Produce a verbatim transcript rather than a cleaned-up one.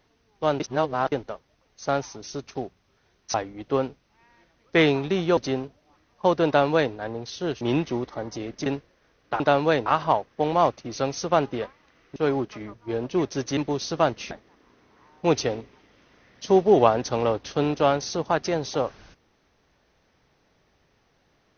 锻炼拉链等三十四处采鱼墩，并利用金后盾单位南宁市民族团结金单位打好风貌提升示范点，税务局援助资金部示范区。目前初步完成了村庄市化建设。